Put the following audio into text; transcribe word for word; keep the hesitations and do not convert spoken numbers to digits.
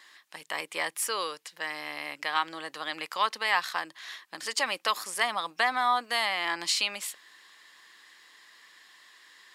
והייתה התייעצות, וגרמנו לדברים לקרות ביחד. ואני חושבת שמתוך זה, עם הרבה מאוד אנשים...